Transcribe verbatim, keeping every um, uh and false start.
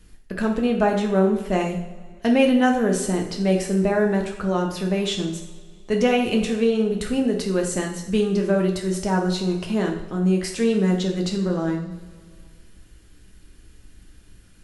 Accompanied by Jerome Fay, I made another ascent to make some barometrical observations, the day intervening between the two ascents being devoted to establishing a camp on the extreme edge of the timberline.